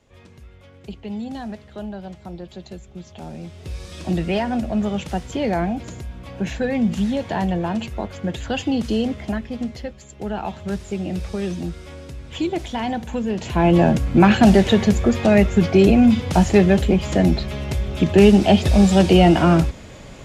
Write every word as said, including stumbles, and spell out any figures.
Ich bin Nina, Mitgründerin von Digital School Story. Und während unseres Spaziergangs befüllen wir deine Lunchbox mit frischen Ideen, knackigen Tipps oder auch würzigen Impulsen. Viele kleine Puzzleteile machen Digital School Story zu dem, was wir wirklich sind. Die bilden echt unsere D N A.